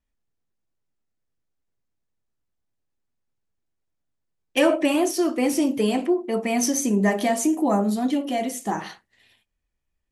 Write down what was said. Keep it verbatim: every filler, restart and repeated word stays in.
Eu penso, eu penso em tempo, eu penso assim, daqui a cinco anos, onde eu quero estar?